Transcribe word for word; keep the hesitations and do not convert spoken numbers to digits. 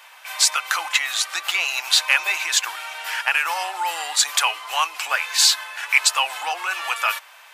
It's the coaches, the games, and the history, and it all rolls into one place. It's the Rollin' with the